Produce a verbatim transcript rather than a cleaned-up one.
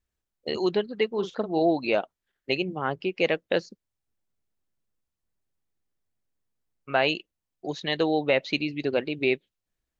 उधर तो देखो उसका वो हो गया, लेकिन वहां के कैरेक्टर्स, भाई उसने तो वो वेब सीरीज भी तो कर ली, वेब